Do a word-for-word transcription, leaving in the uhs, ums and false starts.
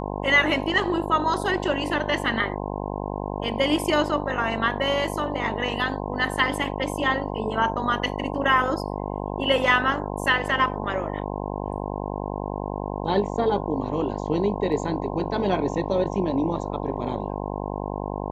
En Argentina es muy famoso el chorizo artesanal. Es delicioso, pero además de eso le agregan una salsa especial que lleva tomates triturados y le llaman salsa a la pomarola. Salsa a la pomarola, suena interesante. Cuéntame la receta a ver si me animo a, a prepararla.